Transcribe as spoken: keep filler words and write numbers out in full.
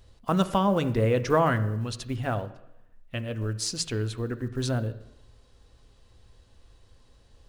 On the following day a drawing-room was to be held, and Edward's sisters were to be presented.